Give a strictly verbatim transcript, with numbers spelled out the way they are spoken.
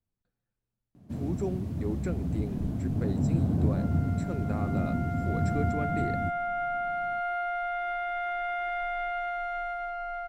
途中由正定至北京一段乘搭了火车专列。